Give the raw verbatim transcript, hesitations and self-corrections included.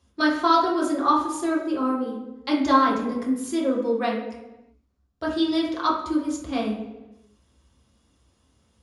My father was an officer of the army and died in a considerable rank, but he lived up to his pay.